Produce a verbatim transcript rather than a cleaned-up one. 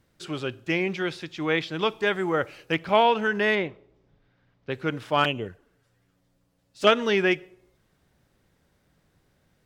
This was a dangerous situation. They looked everywhere. They called her name. They couldn't find her. Suddenly, they